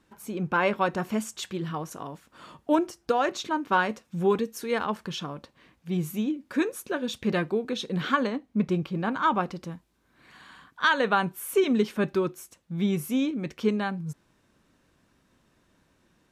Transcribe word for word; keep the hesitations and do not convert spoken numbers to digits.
sie im Bayreuther Festspielhaus auf. Und deutschlandweit wurde zu ihr aufgeschaut, wie sie künstlerisch-pädagogisch in Halle mit den Kindern arbeitete. Alle waren ziemlich verdutzt, wie sie mit Kindern